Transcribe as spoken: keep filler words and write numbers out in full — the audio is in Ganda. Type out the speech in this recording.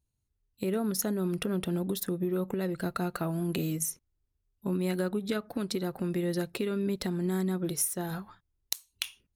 era omusana omutonotono gusuubirwa okulabikako akawungeezi. Omuyaga gujja kukuntira ku mbiro za kilomita munaana buli ssaawa.